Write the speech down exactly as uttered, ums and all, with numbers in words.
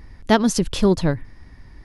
That must have killed her.